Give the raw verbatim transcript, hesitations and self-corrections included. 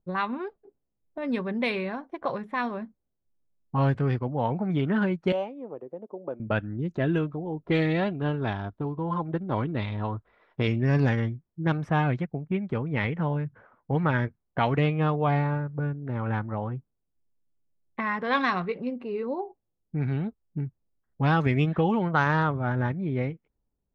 lắm, rất là nhiều vấn đề á. Thế cậu thì sao rồi? Thôi tôi thì cũng ổn, công việc nó hơi chán nhưng mà được cái nó cũng bình bình với trả lương cũng ok á, nên là tôi cũng không đến nỗi nào. Thì nên là năm sau thì chắc cũng kiếm chỗ nhảy thôi. Ủa mà cậu đang ờ, qua bên nào làm rồi? À, tôi đang làm ở viện nghiên cứu. Ừ hử. Ừ. Wow, viện nghiên cứu luôn ta, và làm gì vậy?